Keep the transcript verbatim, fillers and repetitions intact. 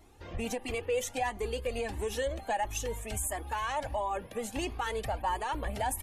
BJP ने पेश किया दिल्ली के लिए विजन, करप्शन फ्री सरकार और बिजली पानी का वादा, महिला